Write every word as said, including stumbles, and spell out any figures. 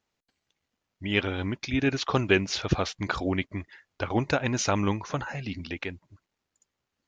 Mehrere Mitglieder des Konvents verfassten Chroniken, darunter eine Sammlung von Heiligenlegenden.